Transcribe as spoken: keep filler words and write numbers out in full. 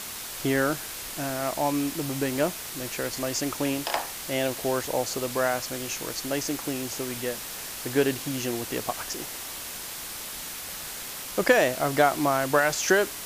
here uh, on the Bubinga, make sure it's nice and clean, and of course also the brass, making sure it's nice and clean so we get a good adhesion with the epoxy. Okay, I've got my brass strip